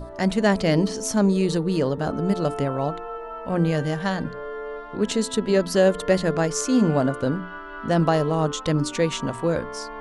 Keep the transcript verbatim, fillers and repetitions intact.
and to that end some use a wheel about the middle of their rod, or near their hand, which is to be observed better by seeing one of them than by a large demonstration of words.